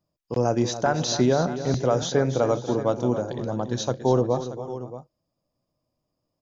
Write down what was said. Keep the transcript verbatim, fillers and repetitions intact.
La distància entre el centre de curvatura i la mateixa corba